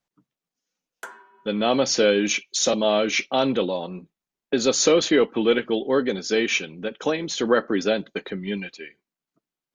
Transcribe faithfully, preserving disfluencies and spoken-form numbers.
The Namassej Samaj Andolan is a socio-political organization that claims to represent the community.